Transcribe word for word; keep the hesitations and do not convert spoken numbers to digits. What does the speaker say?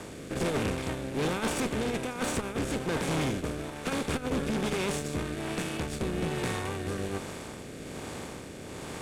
โดยเวลา สิบนาฬิกาสามสิบนาทีทางทาง พี บี เอส